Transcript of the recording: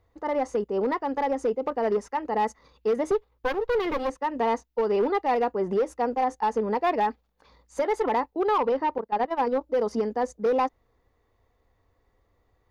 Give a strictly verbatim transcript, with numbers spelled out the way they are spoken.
cántara de aceite, una cántara de aceite por cada diez cántaras, es decir, por un tonel de diez cántaras o de una carga, pues diez cántaras hacen una carga. Se reservará una oveja por cada rebaño de doscientas de las